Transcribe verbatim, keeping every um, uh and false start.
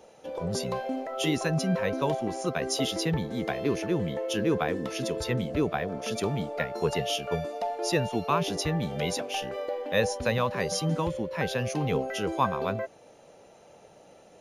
同行 G 三 金台高速四百七十千米一百六十六米至六百五十九千米六百五十九米改扩建施工，限速八十千米每小时。S 三十一 泰新高速泰山枢纽至画马湾。